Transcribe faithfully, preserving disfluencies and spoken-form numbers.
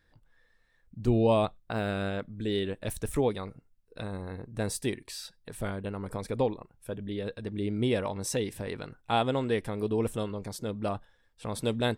då eh, blir efterfrågan eh, den styrks för den amerikanska dollarn. För det blir, det blir mer av en safe haven. Även om det kan gå dåligt för dem, de kan snubbla. Så de snubblar